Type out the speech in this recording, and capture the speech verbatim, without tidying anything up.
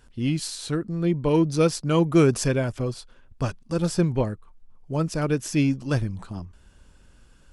"He certainly bodes us no good," said Athos. "But let us embark. Once out at sea, let him come."